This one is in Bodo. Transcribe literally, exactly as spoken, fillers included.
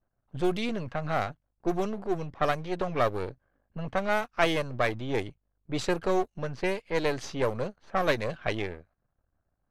जुदि नोंथांहा गुबुन गुबुन फालांगि दंब्लाबो नोंथाङा आयेन बायदियै बिसोरखौ मोनसे एल एल सी आवनो सालायनो हायो।